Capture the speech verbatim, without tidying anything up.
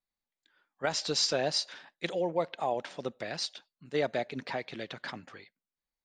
Rastus says it all worked out for the best, they are back in calculator country.